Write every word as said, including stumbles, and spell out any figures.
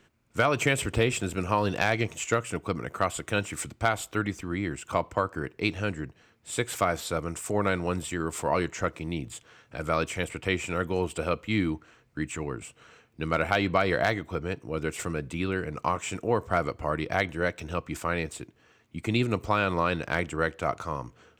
Valley Transportation has been hauling ag and construction equipment across the country for the past thirty-three years. Call Parker at eight hundred, six five seven, four nine one zero for all your trucking needs. At Valley Transportation, our goal is to help you reach yours. No matter how you buy your ag equipment, whether it's from a dealer, an auction, or a private party, AgDirect can help you finance it. You can even apply online at ag direct dot com.